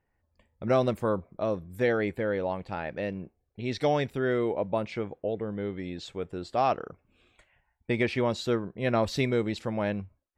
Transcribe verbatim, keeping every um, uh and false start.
I've known them for a very, very long time. And he's going through a bunch of older movies with his daughter because she wants to, you know, see movies from when